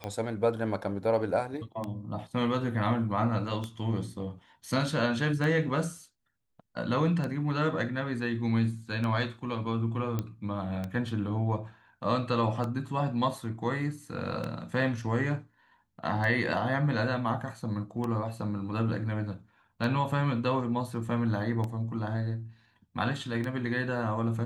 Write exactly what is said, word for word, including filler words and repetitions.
حسام البدري لما كان بيدرب الاهلي. اه لا، حسام البدري كان عامل معانا اداء اسطوري الصراحه. بس انا شا- أنا شايف زيك. بس لو انت هتجيب مدرب اجنبي زي جوميز، زي نوعيه كولر، برضه كولر ما كانش اللي هو. اه انت لو حددت واحد مصري كويس آه، فاهم شويه، هي... هيعمل اداء معاك احسن من كولر، احسن من المدرب الاجنبي ده، لان هو فاهم الدوري المصري وفاهم اللعيبه وفاهم كل حاجه. معلش الاجنبي اللي جاي ده ولا فاهم